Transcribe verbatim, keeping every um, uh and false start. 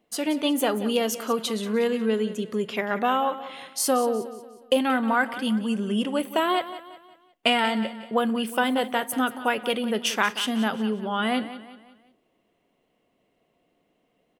certain things that we as coaches really, really deeply care about. So in our marketing, we lead with that. And when we find that that's not quite getting the traction that we want,